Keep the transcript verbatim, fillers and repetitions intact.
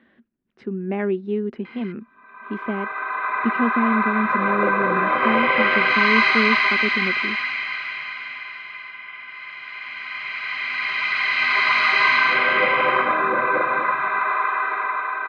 to marry you to him," he said, "because I am going to marry you myself at the very first opportunity."